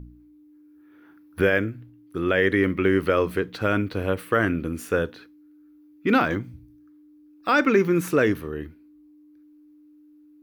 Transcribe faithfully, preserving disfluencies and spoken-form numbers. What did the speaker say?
Then the lady in blue velvet turned to her friend and said, "You know, I believe in slavery."